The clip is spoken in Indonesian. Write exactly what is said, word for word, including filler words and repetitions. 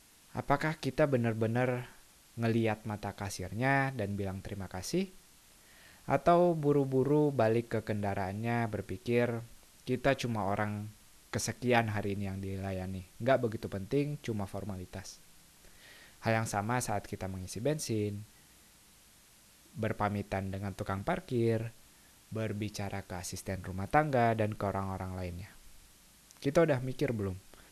Apakah kita benar-benar ngeliat mata kasirnya dan bilang terima kasih? Atau buru-buru balik ke kendaraannya berpikir kita cuma orang kesekian hari ini yang dilayani, nggak begitu penting, cuma formalitas. Hal yang sama saat kita mengisi bensin, berpamitan dengan tukang parkir, berbicara ke asisten rumah tangga, dan ke orang-orang lainnya. Kita udah mikir belum?